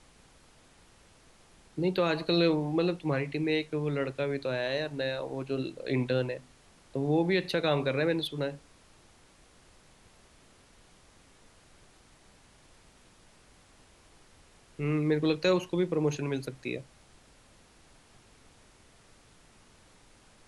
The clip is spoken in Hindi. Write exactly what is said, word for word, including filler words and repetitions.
नहीं तो आजकल मतलब तुम्हारी टीम में एक वो लड़का भी तो आया है यार नया, वो जो इंटर्न है, तो वो भी अच्छा काम कर रहा है मैंने सुना है। हम्म, मेरे को लगता है उसको भी प्रमोशन मिल सकती है।